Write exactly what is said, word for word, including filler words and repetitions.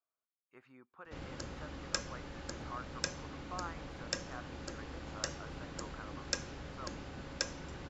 if you put it in seven different places, it's hard for people to find, so you have to create a, a central kind of location. So